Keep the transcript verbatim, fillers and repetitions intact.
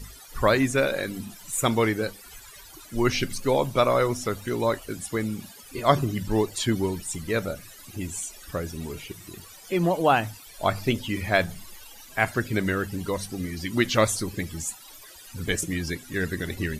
praiser and somebody that worships God, but I also feel like it's when I think he brought two worlds together, his praise and worship here. In what way? I think you had African American gospel music, which I still think is the best music you're ever going to hear in